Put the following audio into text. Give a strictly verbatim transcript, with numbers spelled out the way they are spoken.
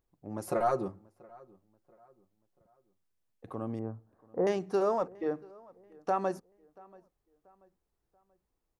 Um mestrado? Economia. É, então, é porque. Tá, mas